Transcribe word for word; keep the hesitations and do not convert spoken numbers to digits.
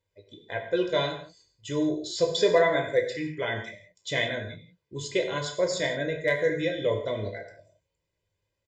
है कि एप्पल का जो सबसे बड़ा मैन्युफैक्चरिंग प्लांट है चाइना में, उसके आसपास चाइना ने क्या कर दिया, लॉकडाउन लगा दिया।